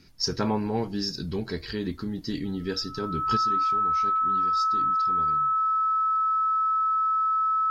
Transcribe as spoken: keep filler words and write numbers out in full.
Cet amendement vise donc à créer des comités universitaires de présélection dans chaque université ultramarine.